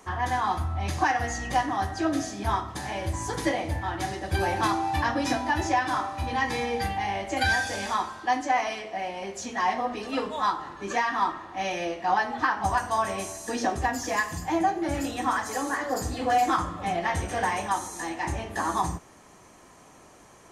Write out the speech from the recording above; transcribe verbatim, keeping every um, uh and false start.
啊，咱吼诶快乐的时间吼，总是吼诶率一个吼念袂得过吼，啊非常感谢吼，今仔日诶遮尔啊济吼，咱遮个诶亲爱的好朋友吼，而且吼诶甲阮拍鼓啊鼓励，非常感谢。诶，咱明年吼也是拢来一个机会吼，诶咱会过来吼来甲演奏吼。